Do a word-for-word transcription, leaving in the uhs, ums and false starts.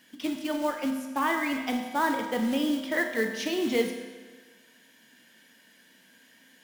can feel more inspiring and fun if the main character changes